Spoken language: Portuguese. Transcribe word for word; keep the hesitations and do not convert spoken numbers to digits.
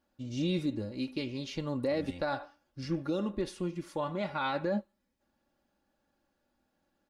de dívida e que a gente não deve estar tá julgando pessoas de forma errada